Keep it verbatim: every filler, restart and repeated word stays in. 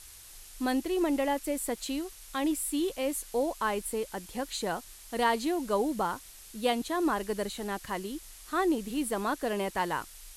मंत्रिमंडळाचे सचिव आणि सीएसओआयचे अध्यक्ष राजीव गऊबा यांच्या मार्गदर्शनाखाली हा निधी जमा करण्यात आला.